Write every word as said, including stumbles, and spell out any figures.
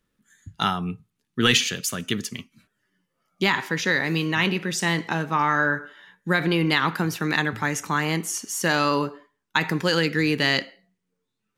um, relationships. Like, give it to me. Yeah, for sure. I mean, ninety percent of our revenue now comes from enterprise clients. So I completely agree that